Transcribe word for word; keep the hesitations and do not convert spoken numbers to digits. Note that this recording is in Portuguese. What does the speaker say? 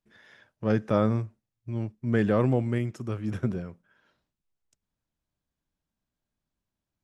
vai estar no, no melhor momento da vida dela.